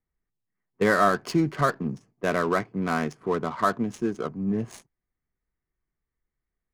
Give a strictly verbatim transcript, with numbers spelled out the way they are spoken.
There are two tartans that are recognized for the hardnesses of Nis